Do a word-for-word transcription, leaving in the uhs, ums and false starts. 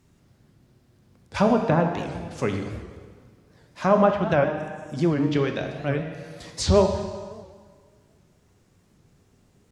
How would that be for you? How much would that you enjoy that, right? So